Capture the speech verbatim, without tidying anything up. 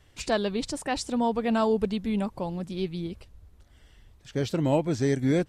Stella, wie ist das gestern Abend genau über die Bühne gegangen, die Einweihung? Das ist gestern Abend sehr gut.